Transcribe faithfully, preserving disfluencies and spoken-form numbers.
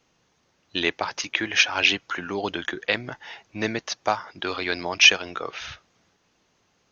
Les particules chargées plus lourdes que m n'émettent pas de rayonnement Tcherenkov.